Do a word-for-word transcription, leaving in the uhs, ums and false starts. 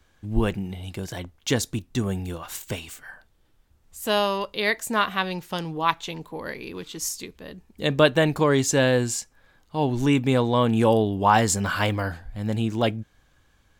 Wouldn't. And he goes, I'd just be doing you a favor. So Eric's not having fun watching Corey, which is stupid. But then Corey says, oh, leave me alone, you old Weisenheimer. And then he, like,